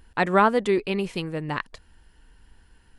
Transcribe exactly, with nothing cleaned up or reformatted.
I'd rather do anything than that.